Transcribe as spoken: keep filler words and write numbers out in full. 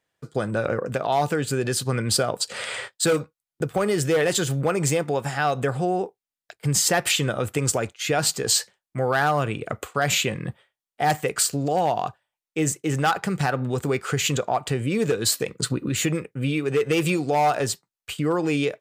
discipline, the, the authors of the discipline themselves. So the point is there, that's just one example of how their whole conception of things like justice, morality, oppression, ethics, law is is not compatible with the way Christians ought to view those things. We, we shouldn't view, they, they view law as purely